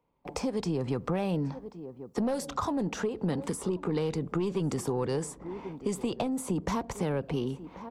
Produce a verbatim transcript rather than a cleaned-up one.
activity of your brain. The most common treatment for sleep-related breathing disorders is the N C P A P therapy,